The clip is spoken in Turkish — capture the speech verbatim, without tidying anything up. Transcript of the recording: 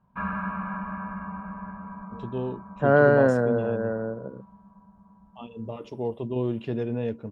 Orta Doğu kültürü baskın yani. He. Aynen daha çok Orta Doğu ülkelerine yakın.